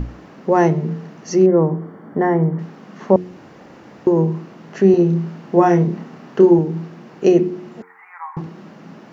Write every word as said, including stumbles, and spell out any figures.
one zero nine four two three one two eight